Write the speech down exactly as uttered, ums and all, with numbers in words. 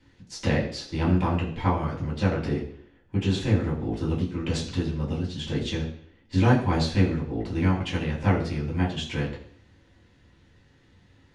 Instead, the unbounded power of the majority, which is favourable to the legal despotism of the legislature, is likewise favourable to the arbitrary authority of the magistrate.